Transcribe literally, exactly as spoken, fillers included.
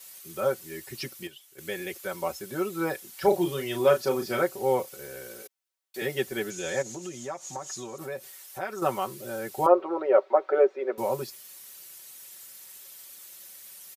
da küçük bir bellekten bahsediyoruz ve çok uzun yıllar çalışarak o e, şeye getirebilirler. Yani bunu yapmak zor ve her zaman e, kuantumunu yapmak, klasiğine bu alış